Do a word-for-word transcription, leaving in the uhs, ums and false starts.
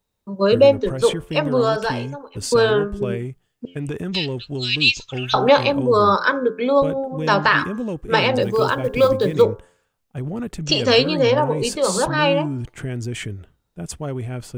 Với bên tuyển dụng, em vừa dạy xong em vừa and the envelope will loop over and em vừa ăn được lương đào tạo mà em lại vừa ăn được lương tuyển dụng. Chị thấy như thế là một ý tưởng rất hay đấy.